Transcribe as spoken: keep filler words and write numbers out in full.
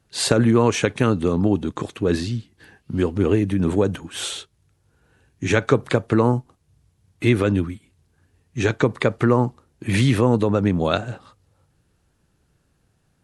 saluant chacun d'un mot de courtoisie, murmuré d'une voix douce. Jacob Kaplan, évanoui. Jacob Kaplan, vivant dans ma mémoire.